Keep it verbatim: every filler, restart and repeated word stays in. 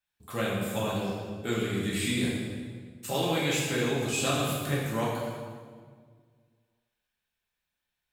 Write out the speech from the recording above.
Grand final earlier this year, following a spell the son of Pet Rock